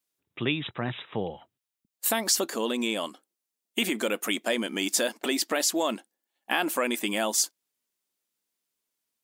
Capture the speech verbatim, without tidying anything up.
please press four. Thanks for calling E.ON. If you've got a prepayment meter, please press one. And for anything else,